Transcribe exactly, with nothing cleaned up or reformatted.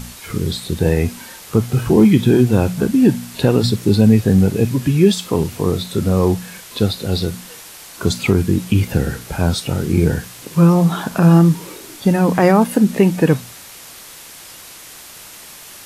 for us today. But before you do that, maybe you'd tell us if there's anything that it would be useful for us to know just as it goes through the ether past our ear. Well, um, you know, I often think that a